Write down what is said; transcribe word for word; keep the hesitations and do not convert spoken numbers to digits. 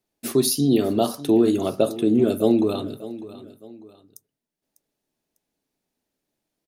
une faucille et un marteau ayant appartenu à Vanguard.